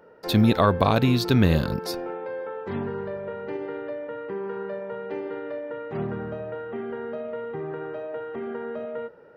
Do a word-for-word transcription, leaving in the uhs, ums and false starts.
to meet our body's demands.